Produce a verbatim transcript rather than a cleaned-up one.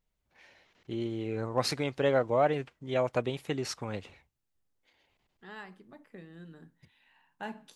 E eu consegui um emprego agora e, e ela tá bem feliz com ele. Ah, que bacana. Aqui